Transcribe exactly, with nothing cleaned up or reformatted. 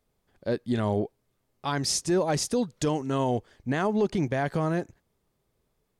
Uh, you know, I'm still, I still don't know. Now looking back on it,